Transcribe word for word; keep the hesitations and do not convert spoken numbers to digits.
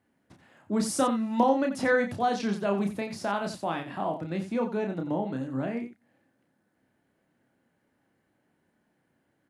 with some momentary pleasures that we think satisfy and help, and they feel good in the moment, right?